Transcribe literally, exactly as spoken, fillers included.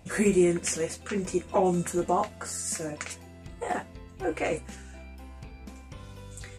ingredients list printed onto the box, so yeah, okay.